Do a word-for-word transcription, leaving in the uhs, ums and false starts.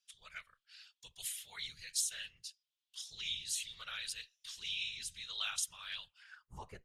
whatever. But before you hit send, please humanize it. Please be the last mile. Look at